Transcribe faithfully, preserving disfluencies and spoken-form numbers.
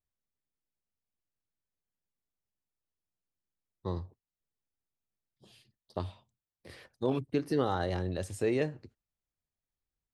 اه صح. هو مشكلتي مع يعني الأساسية